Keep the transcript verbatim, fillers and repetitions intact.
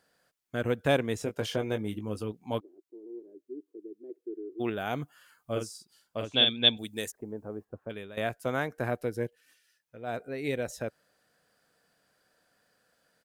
mert hogy természetesen nem így mozog magától érezzük, hogy egy megtörő hullám, az, az nem, nem úgy néz ki, mintha visszafelé lejátszanánk, tehát azért érezhet